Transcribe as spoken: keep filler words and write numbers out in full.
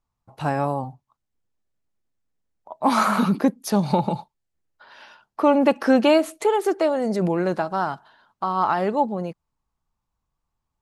아파요. 그쵸. 그런데 그게 스트레스 때문인지 모르다가, 아, 알고 보니까